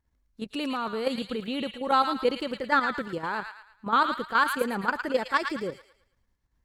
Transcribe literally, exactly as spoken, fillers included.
இட்லி மாவு இப்படி வீடு பூராவும் தெறிக்க விட்டுதான் ஆட்டுவியா? மாவுக்கு காசு என்ன மரத்துலயா காய்க்குது?